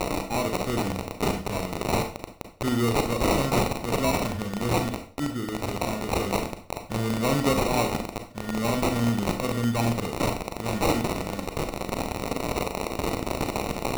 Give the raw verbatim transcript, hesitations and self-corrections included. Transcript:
how to fit in this time. See, the, the, the docking thing, this is easier to fit on the face. And when you unzip it out, and you unzip it, everything down to it. You don't see it.